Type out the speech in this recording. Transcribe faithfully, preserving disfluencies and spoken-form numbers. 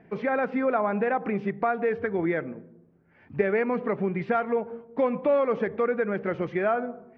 social ha sido la bandera principal de este gobierno. Debemos profundizarlo con todos los sectores de nuestra sociedad